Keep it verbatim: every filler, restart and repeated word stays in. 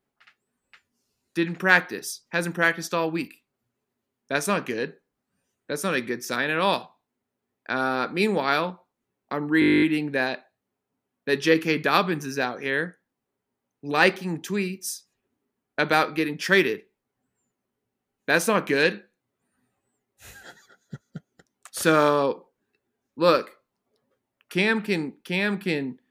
Didn't practice. Hasn't practiced all week. That's not good. That's not a good sign at all. Uh, meanwhile, I'm reading that that J K. Dobbins is out here liking tweets about getting traded. That's not good. So, look, Cam can Cam can